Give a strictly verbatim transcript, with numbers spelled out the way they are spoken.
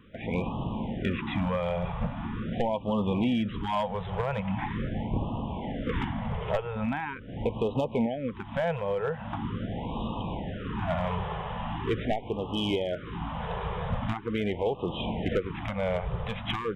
is to uh, pull off one of the leads while it was running. Other than that, if there's nothing wrong with the fan motor, um, it's not going to be uh, not going to be any voltage because it's going to discharge